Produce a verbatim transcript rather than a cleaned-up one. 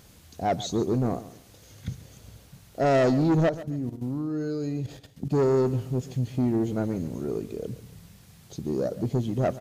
Absolutely not. Uh, you'd have to be really good with computers, and I mean really good, to do that, because you'd have